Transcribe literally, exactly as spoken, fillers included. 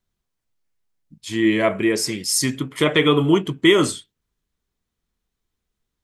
De abrir assim. Se tu estiver pegando muito peso,